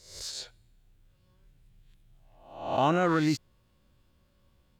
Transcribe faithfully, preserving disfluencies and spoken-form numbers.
Honorary